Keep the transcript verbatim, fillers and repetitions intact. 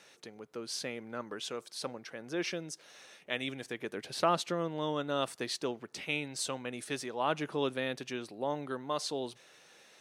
with those same numbers. So if someone transitions, and even if they get their testosterone low enough, they still retain so many physiological advantages, longer muscles.